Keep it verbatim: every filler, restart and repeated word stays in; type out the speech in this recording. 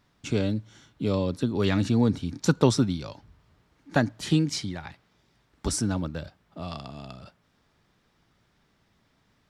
权有这个伪阳性问题，这都是理由，但听起来不是那么的呃